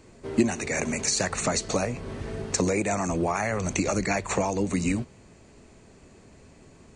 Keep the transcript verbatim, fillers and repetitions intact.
You're not the guy to make the sacrifice play, to lay down on a wire and let the other guy crawl over you.